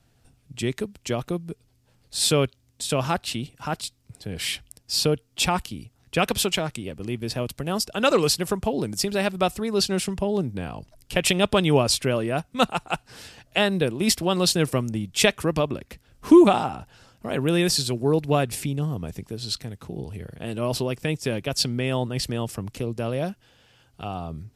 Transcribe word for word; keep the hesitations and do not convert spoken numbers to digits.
Jacob, Jacob so Sohachi, Hach, Sochaki. Jakob Sochaki, I believe is how it's pronounced. Another listener from Poland. It seems I have about three listeners from Poland now. Catching up on you, Australia. And at least one listener from the Czech Republic. Hoo-ha! All right, really, this is a worldwide phenom. I think this is kind of cool here. And also, like, thanks, I uh, got some mail, nice mail from Kildalia. Um,